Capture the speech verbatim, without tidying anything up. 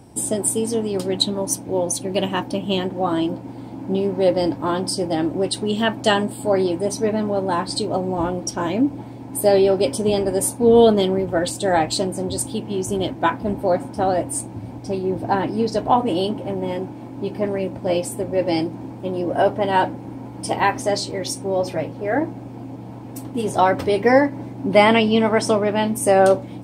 Since these are the original spools, you're going to have to hand wind new ribbon onto them, which we have done for you. This ribbon will last you a long time. So you'll get to the end of the spool and then reverse directions and just keep using it back and forth till it's till you've uh, used up all the ink, and then you can replace the ribbon. And you open up to access your spools right here. These are bigger than a universal ribbon, so